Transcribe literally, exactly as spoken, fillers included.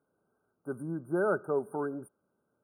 to view Jericho, for